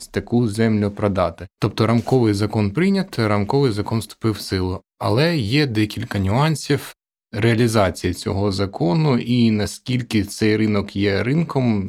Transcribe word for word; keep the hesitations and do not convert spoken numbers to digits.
таку землю продати. Тобто рамковий закон прийнят, рамковий закон вступив в силу. Але є декілька нюансів реалізації цього закону і наскільки цей ринок є ринком,